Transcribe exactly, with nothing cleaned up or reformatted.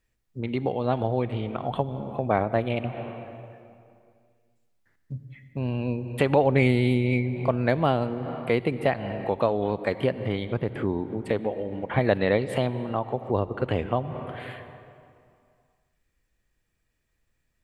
Mình đi bộ ra mồ hôi thì nó cũng không không vào tai nghe đâu. Ừm, chạy bộ thì còn nếu mà cái tình trạng của cậu cải thiện thì có thể thử chạy bộ một hai lần để đấy xem nó có phù hợp với cơ thể không.